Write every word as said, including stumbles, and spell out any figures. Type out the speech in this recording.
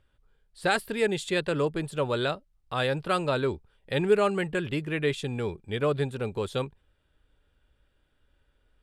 శాస్త్రీయ నిశ్చయత లోపించడం వల్ల ఆ యంత్రాంగాలు ఎన్విరాన్మెంటల్ డిగ్రేడషన్ను నిరోధించడం కోసం